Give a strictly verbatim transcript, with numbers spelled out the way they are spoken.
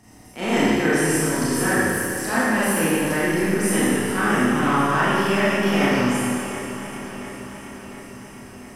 And your seasonal desserts. Start by saving thirty-three percent of the time on all body care and candles.